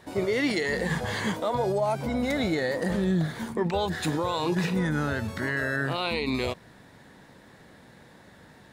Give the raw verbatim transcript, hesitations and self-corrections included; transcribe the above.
An idiot. I'm a walking idiot. We're both drunk. Another bear. I know.